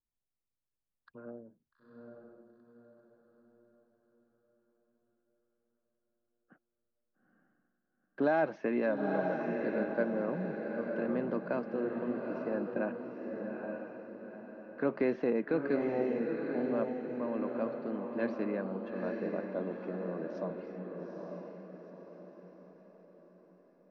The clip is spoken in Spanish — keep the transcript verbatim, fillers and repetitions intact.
Ah, claro, sería lo mejor, pero en cambio, uh, un tremendo caos, todo el mundo quisiera entrar. Creo que ese, creo que un, un, una- un holocausto nuclear sería mucho más devastador que uno de zombies.